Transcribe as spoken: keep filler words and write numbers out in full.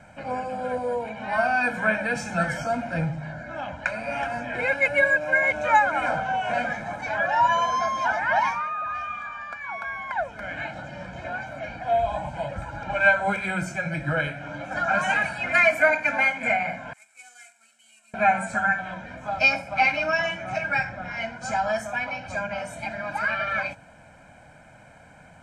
Oh, live rendition of something. And you can do a great job. Thank you. Oh, whatever we do is going to be great. So why don't you guys recommend it? I feel like we need you guys to recommend. If anyone could recommend Jealous by Nick Jonas, everyone's going to have a great